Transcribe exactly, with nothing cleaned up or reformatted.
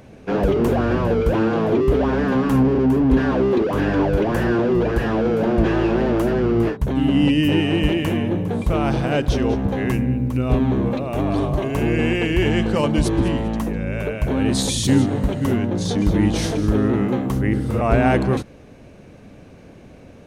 If I had your pin number, click on this P D F. But it's too good to be true. Viagra.